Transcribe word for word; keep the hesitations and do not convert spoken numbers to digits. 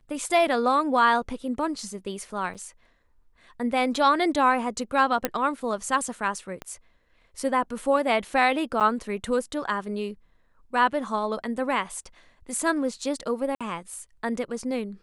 They stayed a long while picking bunches of these flowers, and then John and Dory had to grab up an armful of sassafras roots, so that before they had fairly gone through Toadstool Avenue, Rabbit Hollow and the rest, the sun was just over their heads, and it was noon.